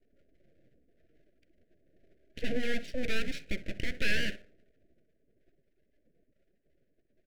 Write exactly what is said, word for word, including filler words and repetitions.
Очень рада, что ты крутая.